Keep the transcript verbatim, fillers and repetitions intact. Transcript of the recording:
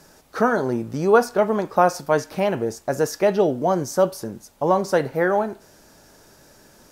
Currently, the U S government classifies cannabis as a Schedule one substance alongside heroin